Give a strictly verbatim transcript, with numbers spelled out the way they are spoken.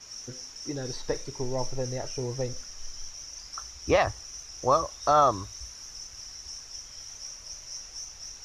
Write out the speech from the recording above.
you know, the spectacle rather than the actual event. Yeah. Well, um.